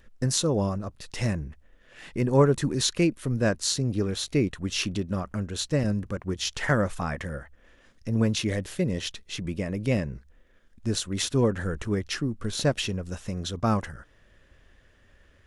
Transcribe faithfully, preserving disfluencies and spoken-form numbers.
and so on up to ten, in order to escape from that singular state which she did not understand but which terrified her, and when she had finished she began again. This restored her to a true perception of the things about her.